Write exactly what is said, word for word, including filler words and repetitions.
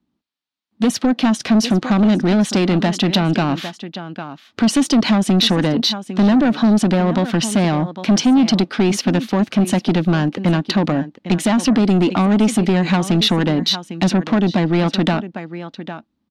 This forecast comes from prominent real estate investor John Goff. Persistent housing shortage. The number of homes available for sale continued to decrease for the fourth consecutive month in October, exacerbating the already severe housing shortage, as reported by Realtor dot com.